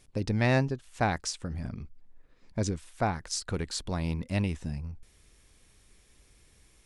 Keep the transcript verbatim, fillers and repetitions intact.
They demanded facts from him, as if facts could explain anything.